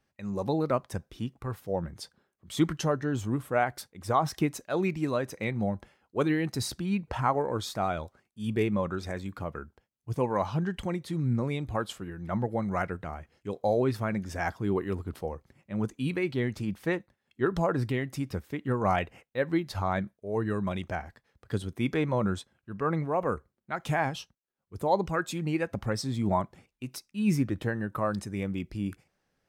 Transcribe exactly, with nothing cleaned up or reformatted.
and level it up to peak performance. From superchargers, roof racks, exhaust kits, L E D lights, and more, whether you're into speed, power, or style, eBay Motors has you covered. With over one hundred twenty-two million parts for your number one ride or die, you'll always find exactly what you're looking for. And with eBay Guaranteed Fit, your part is guaranteed to fit your ride every time or your money back. Because with eBay Motors, you're burning rubber, not cash. With all the parts you need at the prices you want, it's easy to turn your car into the M V P